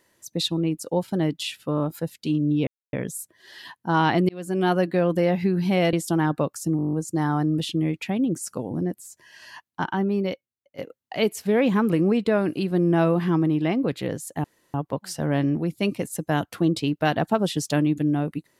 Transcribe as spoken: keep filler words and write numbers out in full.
special needs orphanage for fifteen years. Uh, and there was another girl there who had based on our books and was now in missionary training school. And it's, uh, I mean, it, it, it's very humbling. We don't even know how many languages our, our books are in. We think it's about twenty, but our publishers don't even know because